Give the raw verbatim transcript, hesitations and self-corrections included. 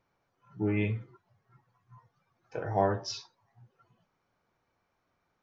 We, their hearts.